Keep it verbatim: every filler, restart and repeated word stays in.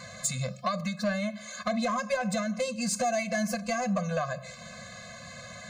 ठीक है, आप देख रहे हैं। अब यहाँ पे आप जानते हैं कि इसका राइट आंसर क्या है, बंगला है।